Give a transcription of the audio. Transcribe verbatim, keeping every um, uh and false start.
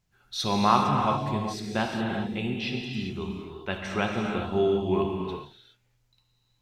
Sir Martin Hopkins battling an ancient evil that threatened the whole world.